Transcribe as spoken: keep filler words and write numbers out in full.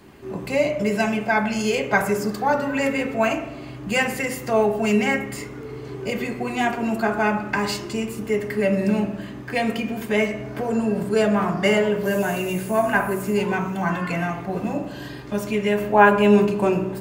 OK, mes amis, pas oublier, passez sur w w w point girlsstore point net et puis qu'on y a pour nous capable acheter petite crème nous, crème qui pour faire pour nous vraiment belle, vraiment uniforme, la retirer maintenant nous gagnant pour nous parce que des fois il y a des gens qui